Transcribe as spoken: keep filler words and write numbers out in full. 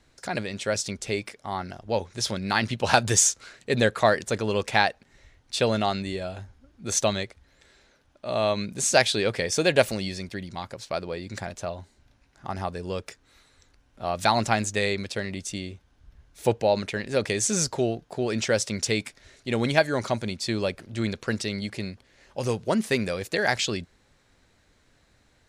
It's kind of an interesting take on, uh, whoa, this one, nine people have this in their cart. It's like a little cat chilling on the uh, the stomach. Um, this is actually, okay, so they're definitely using three D mock-ups, by the way. You can kind of tell on how they look. Uh, Valentine's Day, maternity tee, football, maternity. Okay, this is a cool, cool, interesting take. You know, when you have your own company, too, like doing the printing, you can... Although, one thing, though, if they're actually...